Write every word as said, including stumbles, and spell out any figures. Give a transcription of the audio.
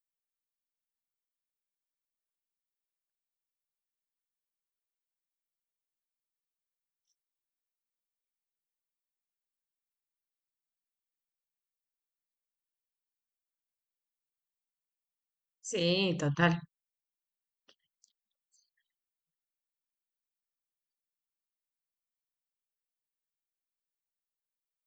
Sí, total.